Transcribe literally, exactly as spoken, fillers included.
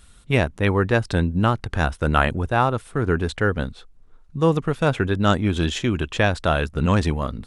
Yet they were destined not to pass the night without a further disturbance, though the professor did not use his shoe to chastise the noisy ones.